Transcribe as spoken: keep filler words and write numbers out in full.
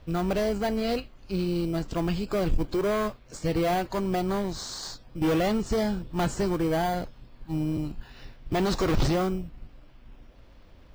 Mi nombre es Daniel y nuestro México del futuro sería con menos violencia, más seguridad, mmm, menos corrupción.